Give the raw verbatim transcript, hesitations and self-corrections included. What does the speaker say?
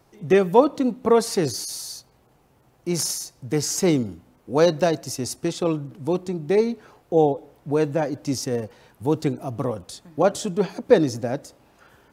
The voting process is the same, whether it is a special voting day or whether it is a voting abroad. Mm-hmm. What should happen is that